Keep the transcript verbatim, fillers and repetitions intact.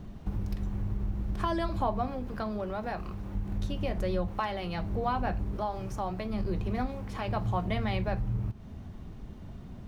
ถ้าเรื่องพอว่ามึงกังวลว่าแบบขี้เกียจจะยกไปอะไรเงี้ยกูว่าแบบลองซ้อมเป็นอย่างอื่นที่ไม่ต้องใช้กับพอปได้ไหมแบบ